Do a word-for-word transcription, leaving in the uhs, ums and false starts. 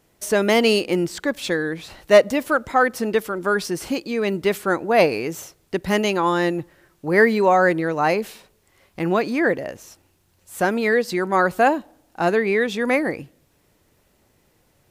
so many in scriptures that different parts and different verses hit you in different ways, depending on where you are in your life and what year it is. Some years you're Martha, other years you're Mary.